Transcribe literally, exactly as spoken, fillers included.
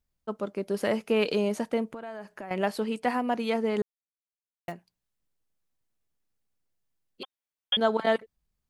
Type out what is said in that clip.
porque tú sabes que en esas temporadas caen las hojitas amarillas de la... y una buena